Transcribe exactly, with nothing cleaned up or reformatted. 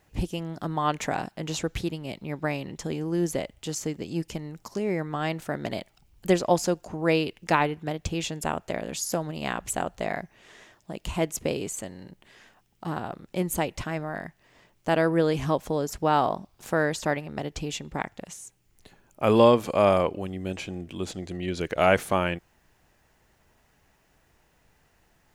picking a mantra and just repeating it in your brain until you lose it, just so that you can clear your mind for a minute. There's also great guided meditations out there. There's so many apps out there like Headspace and um, Insight Timer that are really helpful as well for starting a meditation practice. I love uh, when you mentioned listening to music. I find